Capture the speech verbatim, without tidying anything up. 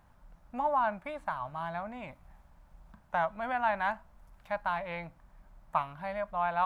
เมื่อวานพี่สาวมาแล้วนี่แต่ไม่เป็นไรนะแค่ตายเองฝังให้เรียบร้อยแล้ว